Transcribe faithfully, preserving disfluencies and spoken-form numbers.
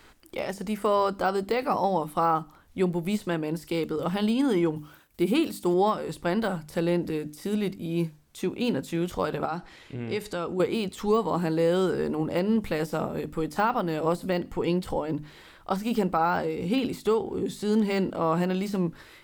Ja, altså de får David Dekker over fra Jumbo-Visma-mandskabet, og han lignede jo det helt store sprintertalent tidligt i tyve enogtyve, tror jeg det var, mm. efter U A E Tour, hvor han lavede nogle anden pladser på etaperne og også vandt pointtrøjen. Og så gik han bare helt i stå sidenhen, og han er ligesom